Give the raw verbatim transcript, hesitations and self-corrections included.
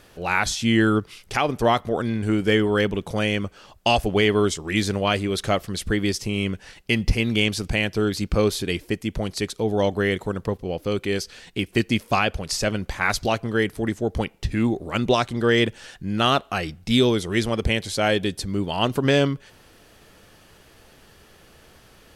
last year. Calvin Throckmorton, who they were able to claim off of waivers, reason why he was cut from his previous team. In ten games with the Panthers, he posted a fifty point six overall grade according to Pro Football Focus, a fifty-five point seven pass blocking grade, forty-four point two run blocking grade. Not ideal. There's a reason why the Panthers decided to move on from him.